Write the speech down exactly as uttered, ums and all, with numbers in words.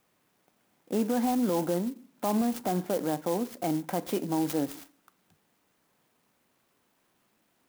Abraham Logan, Thomas Stamford Raffles and Catchick Moses.